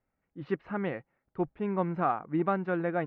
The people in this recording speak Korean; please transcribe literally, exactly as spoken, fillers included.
이십삼 일 도핑검사 위반 전례가